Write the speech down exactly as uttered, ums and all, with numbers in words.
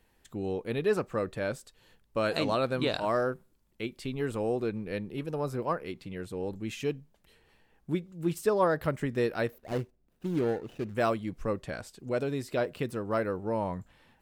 school, and it is a protest, but and, a lot of them yeah. are eighteen years old, and, and even the ones who aren't eighteen years old, we should, we we still are a country that I I feel should value protest. Whether these guys, kids are right or wrong,